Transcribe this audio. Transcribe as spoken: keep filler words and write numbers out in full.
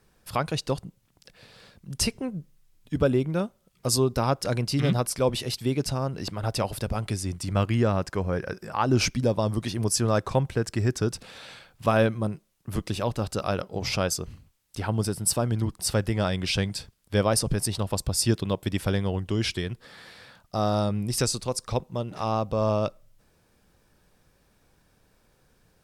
Frankreich doch einen Ticken überlegender. Also da hat Argentinien, mhm. hat es, glaube ich, echt wehgetan. Ich, man hat ja auch auf der Bank gesehen, Di Maria hat geheult. Alle Spieler waren wirklich emotional komplett gehittet, weil man wirklich auch dachte, Alter, oh scheiße, die haben uns jetzt in zwei Minuten zwei Dinge eingeschenkt. Wer weiß, ob jetzt nicht noch was passiert und ob wir die Verlängerung durchstehen. Ähm, nichtsdestotrotz kommt man aber